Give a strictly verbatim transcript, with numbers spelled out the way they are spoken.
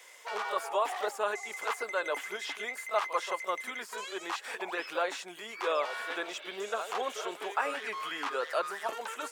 Und das war's, besser halt die Fresse in deiner Flüchtlingsnachbarschaft. Natürlich sind wir nicht in der gleichen Liga, denn ich bin je nach Wunsch und du eingegliedert. Also warum flüsterst